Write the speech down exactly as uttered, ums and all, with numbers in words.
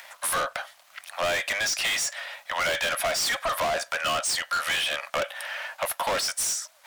verb. Like in this case, it would identify supervise but not supervision, but of course it's